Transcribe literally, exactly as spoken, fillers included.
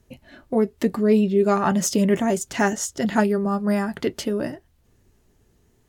or the grade you got on a standardized test and how your mom reacted to it.